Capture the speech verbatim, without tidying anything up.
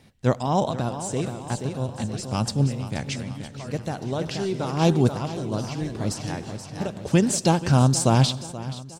They're all about safe, ethical, and responsible manufacturing. Get that luxury vibe without the luxury price tag. Hit up quince dot com slash